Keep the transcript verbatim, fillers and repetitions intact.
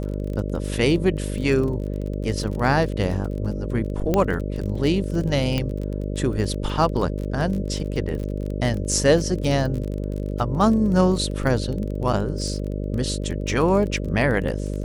but the favored few is arrived at when the reporter can leave the name to his public unticketed and says again, among those present was Mister George Meredith.